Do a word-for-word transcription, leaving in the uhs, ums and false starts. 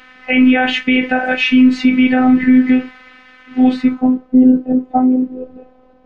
Ein Jahr später erschien sie wieder am Hügel, wo sie von Bill empfangen wurde.